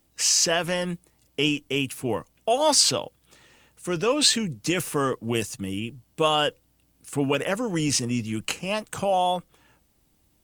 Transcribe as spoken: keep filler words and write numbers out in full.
seven eight eight four. Also, for those who differ with me, but for whatever reason, either you can't call